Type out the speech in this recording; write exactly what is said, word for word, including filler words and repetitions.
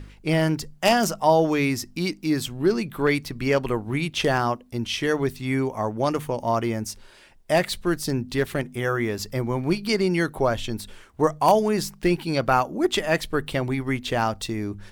And as always, it is really great to be able to reach out and share with you, our wonderful audience, experts in different areas. And when we get in your questions, we're always thinking about which expert can we reach out to